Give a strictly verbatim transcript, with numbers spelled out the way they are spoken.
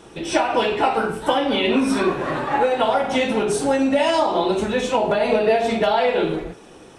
the chocolate-covered Funyuns, and then our kids would slim down on the traditional Bangladeshi diet of